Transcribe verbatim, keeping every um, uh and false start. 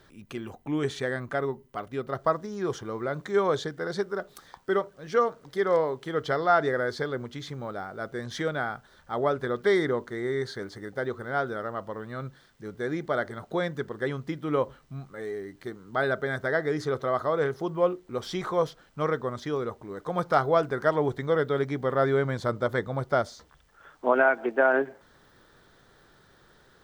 y que los clubes se hagan cargo partido tras partido, se lo blanqueó, etcétera, etcétera. Pero yo quiero, quiero charlar y agradecerle muchísimo la, la atención a, a Walter Otero, que es el secretario general de la rama Porreñón de U T E D I, para que nos cuente, porque hay un título eh, que vale la pena destacar, que dice: los trabajadores del fútbol, los hijos no reconocidos de los clubes. ¿Cómo estás, Walter? Carlos Bustingor, de todo el equipo de Radio M en Santa Fe. ¿Cómo estás? Hola, ¿qué tal?